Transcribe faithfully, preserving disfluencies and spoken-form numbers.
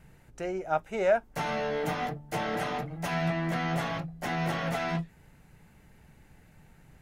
D up here.